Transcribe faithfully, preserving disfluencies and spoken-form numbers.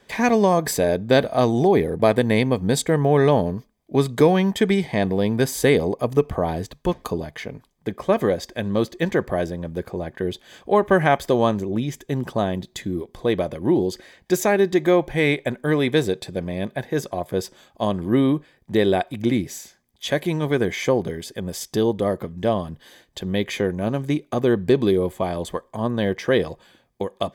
Catalog said that a lawyer by the name of Mister Morlon was going to be handling the sale of the prized book collection. The cleverest and most enterprising of the collectors, or perhaps the ones least inclined to play by the rules, decided to go pay an early visit to the man at his office on Rue de la Église, checking over their shoulders in the still dark of dawn to make sure none of the other bibliophiles were on their trail or up